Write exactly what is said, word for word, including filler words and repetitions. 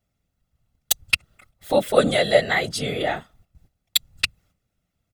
Fofonye le Nigeria.